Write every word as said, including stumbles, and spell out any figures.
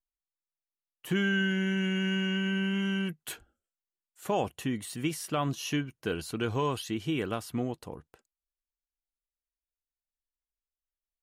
Tut! Fartygsvisslan tjuter så det hörs i hela Småtorp.